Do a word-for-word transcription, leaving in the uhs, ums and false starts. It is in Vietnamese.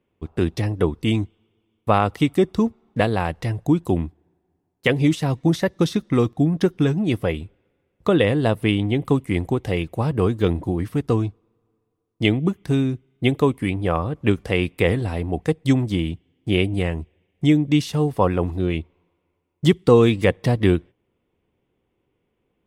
từ trang đầu tiên, và khi kết thúc đã là trang cuối cùng. Chẳng hiểu sao cuốn sách có sức lôi cuốn rất lớn như vậy. Có lẽ là vì những câu chuyện của thầy quá đổi gần gũi với tôi. Những bức thư, những câu chuyện nhỏ được thầy kể lại một cách dung dị, nhẹ nhàng, nhưng đi sâu vào lòng người, giúp tôi gạch ra được